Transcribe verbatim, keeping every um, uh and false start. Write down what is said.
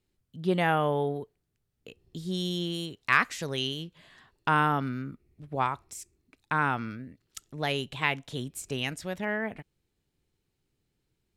you know, he actually um, walked, um, like had Kate dance with her.